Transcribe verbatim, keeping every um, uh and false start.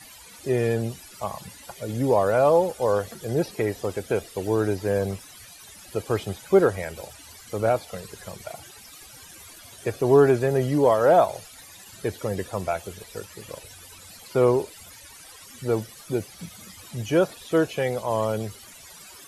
in um, a U R L, or in this case, look at this, the word is in the person's Twitter handle, so that's going to come back. If the word is in a U R L, it's going to come back as a search result. So the, the just searching on